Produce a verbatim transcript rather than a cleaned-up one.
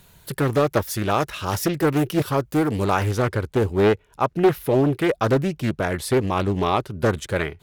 کردہ تفصیلات حاصل کرنے کی خاطر ملاحظہ کرتے ہوئے اپنے فون کے عددی کی پیڈ سے معلومات درج کریں۔